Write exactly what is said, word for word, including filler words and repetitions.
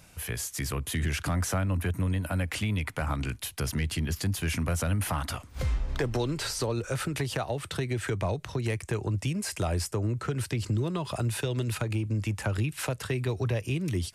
Fest, sie soll psychisch krank sein und wird nun in einer Klinik behandelt. Das Mädchen ist inzwischen bei seinem Vater. Der Bund soll öffentliche Aufträge für Bauprojekte und Dienstleistungen künftig nur noch an Firmen vergeben, die Tarifverträge oder ähnlich